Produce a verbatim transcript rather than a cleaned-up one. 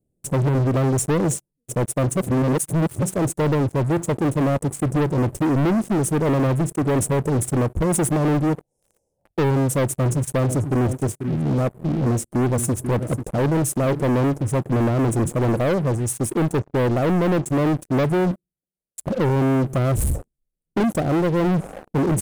Ich weiß nicht, wie lange das her ist, zweitausendzwanzig, in meiner letzten Festanstellung, ich habe Wirtschaftsinformatik studiert an der T U München, das wird auch nochmal wichtig, wenn es heute ums Thema Process Mining geht. Und seit zwanzig zwanzig bin ich das Lab N S B, was sich dort Abteilungsleiter nennt. Ich sage, mein Name sind voll und raus, also ist das unterste Line-Management-Level. Und darf unter anderem in